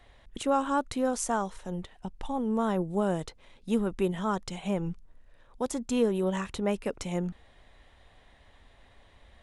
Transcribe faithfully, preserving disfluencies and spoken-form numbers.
But you are hard to yourself, and upon my word, you have been hard to him. What a deal you will have to make up to him."